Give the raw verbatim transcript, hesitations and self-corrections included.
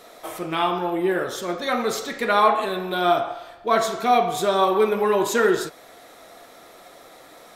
Phenomenal year. So I think I'm going to stick it out and uh, watch the Cubs uh, win the World Series.